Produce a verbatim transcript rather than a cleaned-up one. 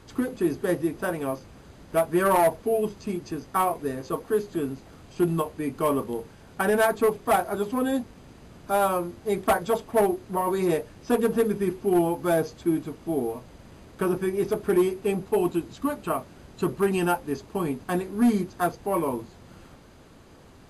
Scripture is basically telling us that there are false teachers out there, so Christians should not be gullible. And in actual fact, I just want to, um, in fact, just quote while we're here, Second Timothy four, verse two to four, because I think it's a pretty important scripture to bring in at this point. And it reads as follows: